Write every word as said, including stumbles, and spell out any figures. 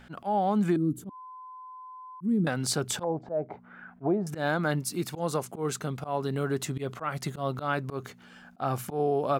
on the agreements, a Toltec wisdom, and it was of course compiled in order to be a practical guidebook uh, for uh,